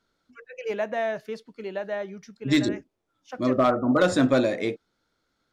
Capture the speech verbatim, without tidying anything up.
के लिए अलग है, फेसबुक के लिए अलग है, यूट्यूब के लिए अलग है? मैं बता देता हूँ, बड़ा सिंपल है। एक